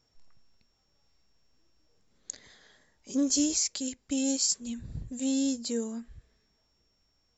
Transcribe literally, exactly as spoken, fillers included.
индийские песни видео